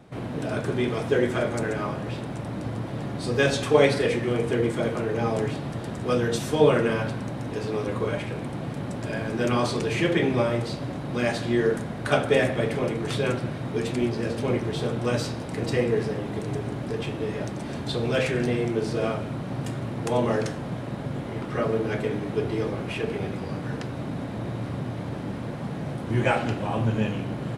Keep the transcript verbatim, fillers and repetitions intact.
Uh, it could be about thirty-five hundred dollars. So that's twice that you're doing thirty-five hundred dollars. Whether it's full or not is another question. And then also the shipping lines last year cut back by twenty percent, which means it has twenty percent less containers than you can that you did have. So unless your name is uh, Walmart, you're probably not getting a good deal on shipping any longer. Have you gotten involved in any